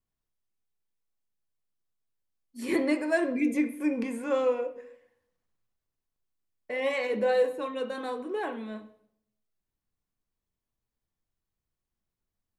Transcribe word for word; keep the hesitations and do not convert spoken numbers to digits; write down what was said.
Ya ne kadar gıcıksın Gizo. E Eda'ya sonradan aldılar mı?